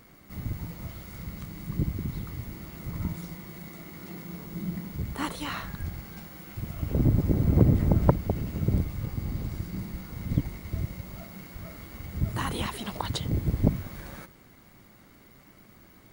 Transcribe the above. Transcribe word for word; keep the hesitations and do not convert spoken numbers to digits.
Nadia. Nadia, fino qua c'è.